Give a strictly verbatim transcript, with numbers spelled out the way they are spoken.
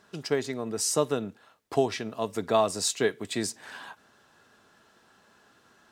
Concentrating on the southern portion of the Gaza Strip, which is